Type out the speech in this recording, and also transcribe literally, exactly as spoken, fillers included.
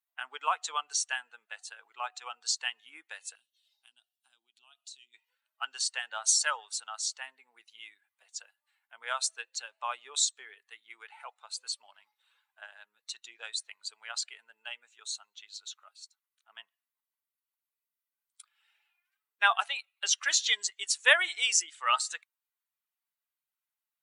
And we'd like to understand them better. We'd like to understand you better. And uh, we'd like to understand ourselves and our standing with you better. And we ask that uh, by your Spirit that you would help us this morning um, to do those things. And we ask it in the name of your Son, Jesus Christ. Amen. Now, I think as Christians, it's very easy for us to